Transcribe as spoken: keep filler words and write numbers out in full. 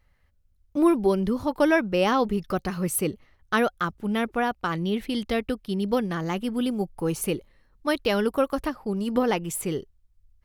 মোৰ বন্ধুসকলৰ বেয়া অভিজ্ঞতা হৈছিল আৰু আপোনাৰ পৰা পানীৰ ফিল্টাৰটো কিনিব নালাগে বুলি মোক কৈছিল। মই তেওঁলোকৰ কথা শুনিব লাগিছিল।